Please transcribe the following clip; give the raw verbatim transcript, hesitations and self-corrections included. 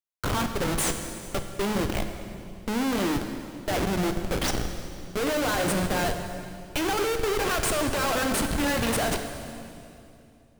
confidence of being it, being that unique person, realizing that ain't no need for you to have self-doubt or insecurities as